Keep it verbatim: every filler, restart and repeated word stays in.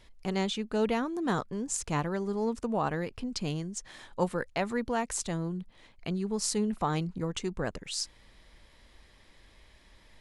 And as you go down the mountain, scatter a little of the water it contains over every black stone, and you will soon find your two brothers.